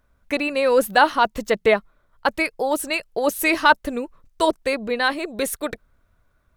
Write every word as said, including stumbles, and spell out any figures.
bakery ਨੇ ਉਸ ਦਾ ਹੱਥ ਚੱਟਿਆ ਅਤੇ ਉਸ ਨੇ ਉਸੇ ਹੱਥ ਨੂੰ ਧੋਤੇ ਬਿਨਾਂ ਹੀ ਬਿਸਕੁਟ